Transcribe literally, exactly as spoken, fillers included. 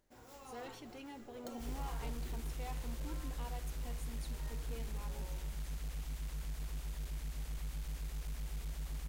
Solche Dinge bringen nur einen Transfer von guten Arbeitsplätzen zu prekären Arbeitsplätzen.